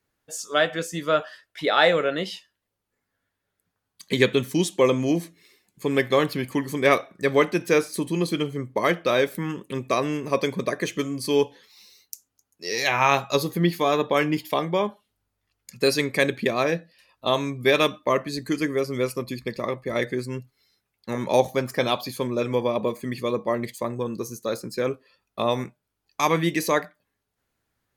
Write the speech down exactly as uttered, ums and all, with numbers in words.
Wide Receiver P I oder nicht? Ich habe den Fußballer-Move von McLaurin ziemlich cool gefunden. Er, er wollte zuerst so tun, dass wir auf den Ball diven und dann hat er einen Kontakt gespielt und so. Ja, also für mich war der Ball nicht fangbar. Deswegen keine P I. Ähm, wäre der Ball ein bisschen kürzer gewesen, wäre es natürlich eine klare P I gewesen. Ähm, auch wenn es keine Absicht von Lattimore war, aber für mich war der Ball nicht fangbar und das ist da essentiell. Ähm, aber wie gesagt,